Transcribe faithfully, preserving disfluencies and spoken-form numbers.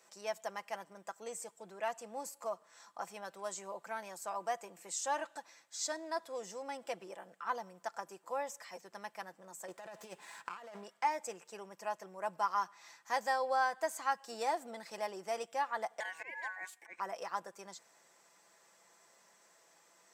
كييف تمكنت من تقليص قدرات موسكو، وفيما تواجه أوكرانيا صعوبات في الشرق شنت هجوما كبيرا على منطقة كورسك، حيث تمكنت من السيطرة على مئات الكيلومترات المربعة. هذا وتسعى كييف من خلال ذلك على على إعادة نشر